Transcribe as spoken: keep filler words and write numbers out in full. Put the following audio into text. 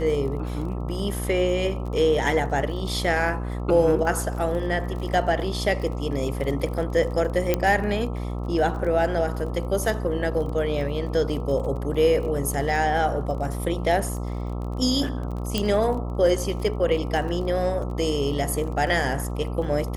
de bife eh, a la parrilla, uh-huh. o vas a una típica parrilla que tiene diferentes cortes de carne y vas probando bastantes cosas con un acompañamiento tipo o puré o ensalada o papas fritas. Y si no, podés irte por el camino de las empanadas, que es como esta